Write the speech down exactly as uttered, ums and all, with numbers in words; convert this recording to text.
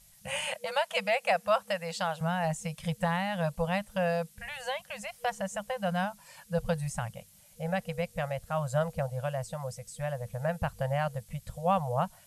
Emma Québec apporte des changements à ses critères pour être plus inclusif face à certains donneurs de produits sanguins. Emma Québec permettra aux hommes qui ont des relations homosexuelles avec le même partenaire depuis trois mois